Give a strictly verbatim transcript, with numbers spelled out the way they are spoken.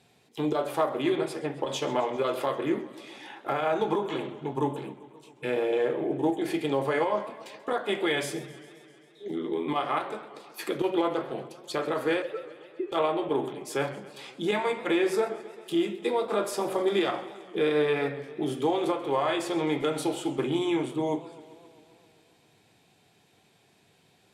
unidade fabril, né, se a gente pode chamar unidade fabril, ah, no Brooklyn. No Brooklyn. É, o Brooklyn fica em Nova York. Para quem conhece Manhattan, fica do outro lado da ponte. Você atravessa e está lá no Brooklyn, certo? E é uma empresa que tem uma tradição familiar. É, os donos atuais, se eu não me engano, são sobrinhos do